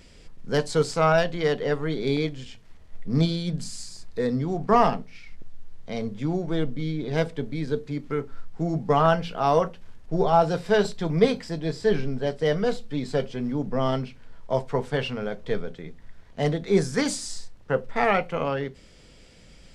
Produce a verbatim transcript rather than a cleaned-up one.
that society at every age needs a new branch, and you will be have to be the people who branch out, who are the first to make the decision that there must be such a new branch of professional activity. And it is this preparatory